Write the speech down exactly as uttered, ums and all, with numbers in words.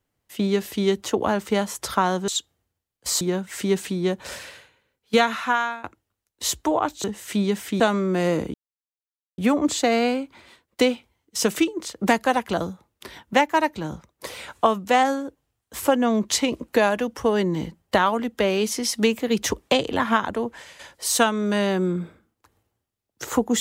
fire fire tooghalvfjerds tredive fire fire fire. Jeg har spurgt fire fire, som øh, Jon sagde, det så fint. Hvad gør dig glad? Hvad gør dig glad? Og hvad for nogle ting gør du på en øh, daglig basis? Hvilke ritualer har du, som øh, fokuserer